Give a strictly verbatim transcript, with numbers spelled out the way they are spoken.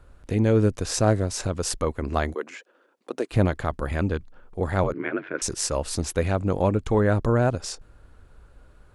They know that the sagas have a spoken language, but they cannot comprehend it or how it manifests itself since they have no auditory apparatus.